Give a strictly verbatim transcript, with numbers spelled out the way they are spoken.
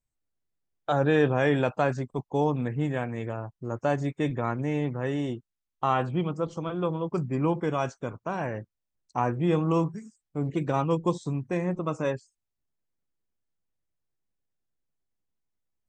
अरे भाई, लता जी को कौन नहीं जानेगा। लता जी के गाने भाई आज भी मतलब समझ लो हम लोग को दिलों पे राज करता है। आज भी हम लोग उनके गानों को सुनते हैं तो बस ऐस